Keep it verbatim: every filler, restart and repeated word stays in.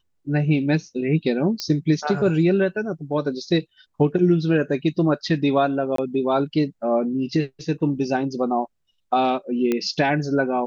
नहीं, मैं यही कह रहा हूँ, हाँ सिंपलिस्टिक और हाँ। रियल रहता है ना तो बहुत है। जैसे होटल रूल्स में रहता है कि तुम अच्छे दीवार लगाओ, दीवार के अ, नीचे से तुम डिजाइन बनाओ, आ, ये स्टैंड्स लगाओ,